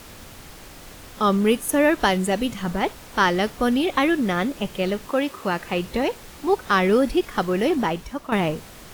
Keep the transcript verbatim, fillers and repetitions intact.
অমৃতসৰৰ পাঞ্জাবী ধাবাত পালক পনীৰ আৰু নান একেলগ কৰি খোৱা খাদ্যই মোক আৰু অধিক খাবলৈ বাধ্য কৰায়।